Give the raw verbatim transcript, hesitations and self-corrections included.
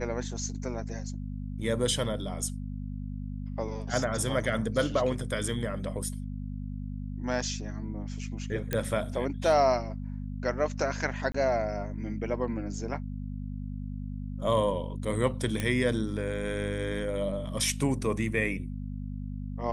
يا باشا بس انت اللي هتعزم. يا باشا انا اللي عازم. خلاص انا عازمك اتفقنا عند مفيش بلبع وانت مشكلة. تعزمني عند حسني. ماشي يا عم مفيش مشكلة. اتفقنا طب يا انت باشا. جربت اخر حاجة من بلبن منزلها؟ اه جربت اللي هي القشطوطة دي باين. اه